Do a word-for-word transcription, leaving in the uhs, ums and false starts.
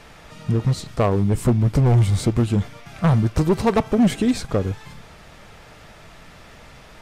Eu consegui... Tá, ele foi muito longe, não sei porquê. Ah, mas tá do outro lado da ponte, que isso, cara?